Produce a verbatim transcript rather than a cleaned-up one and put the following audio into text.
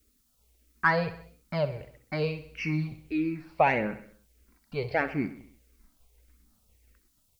I M A G E fire 点下去。